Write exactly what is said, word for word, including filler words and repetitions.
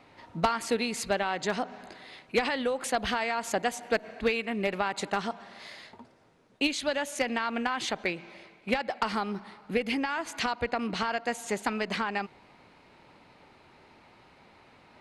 बांसुरी स्वराजः यः लोकसभाया सदस्यत्वेन निर्वाचितः ईश्वरस्य नाम्ना शपे यद अहम विधिना स्थापितं भारतस्य संविधानम्